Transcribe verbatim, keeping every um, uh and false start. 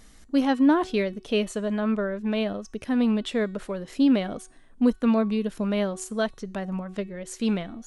We have not here the case of a number of males becoming mature before the females, with the more beautiful males selected by the more vigorous females.